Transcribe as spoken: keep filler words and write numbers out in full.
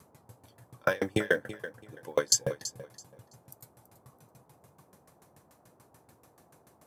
I am here, the boy said.